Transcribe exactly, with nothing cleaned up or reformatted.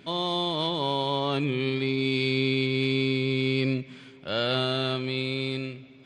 آمين.